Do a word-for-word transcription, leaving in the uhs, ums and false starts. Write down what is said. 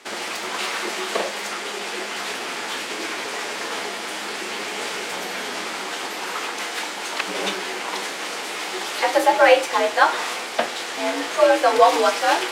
After separate character and pour the warm water